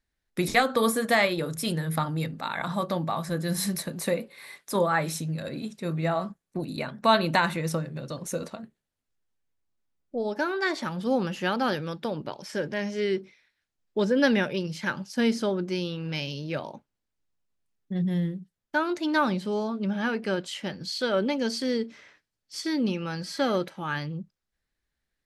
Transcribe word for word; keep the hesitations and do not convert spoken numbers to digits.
比较多是在有技能方面吧，然后动保社就是纯粹做爱心而已，就比较不一样。不知道你大学的时候有没有这种社团？我刚刚在想说我们学校到底有没有动保社，但是我真的没有印象，所以说不定没有。嗯哼。刚刚听到你说你们还有一个犬舍，那个是是你们社团